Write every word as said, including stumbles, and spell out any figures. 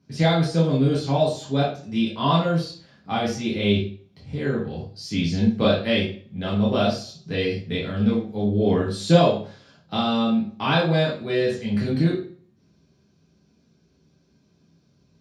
Thiago Silva and Lewis Hall swept the honors. Obviously a terrible season, but hey, nonetheless, they they earned the award. So um, I went with Nkunku.